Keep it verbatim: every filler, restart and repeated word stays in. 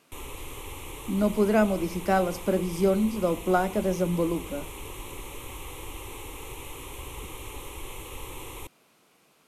No podrà modificar les previsions del pla que desenvolupa.